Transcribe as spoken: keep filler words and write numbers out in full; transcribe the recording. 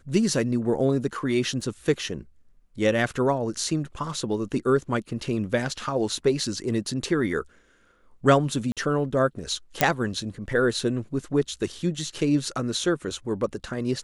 These I knew were only the creations of fiction, yet after all it seemed possible that the earth might contain vast hollow spaces in its interior, realms of eternal darkness, caverns in comparison with which the hugest caves on the surface were but the tiniest